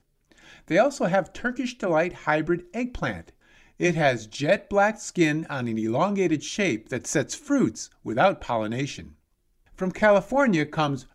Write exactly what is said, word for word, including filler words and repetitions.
They also have Turkish Delight Hybrid Eggplant. It has jet black skin on an elongated shape that sets fruits without pollination. From California comes